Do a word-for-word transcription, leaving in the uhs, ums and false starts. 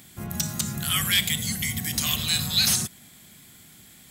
I reckon you need to be taught a little lesson.